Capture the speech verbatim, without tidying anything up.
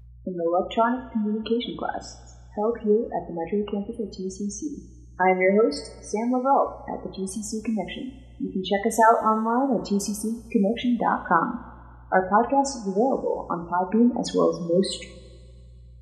an electronic communication class held here at the Metro campus of G C C. I am your host, Sam Lavelle, at the G C C Connection. You can check us out online at G C C connection dot com. Our podcast is available on Podbean as well as most